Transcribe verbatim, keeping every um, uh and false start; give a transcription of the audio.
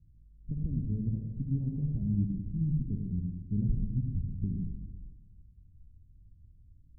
Certaines œuvres figurent encore parmi les plus significatives de l'art public de ce pays.